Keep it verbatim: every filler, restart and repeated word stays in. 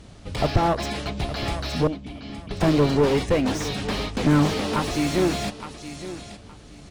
about what Fandom really thinks. Now, after you do,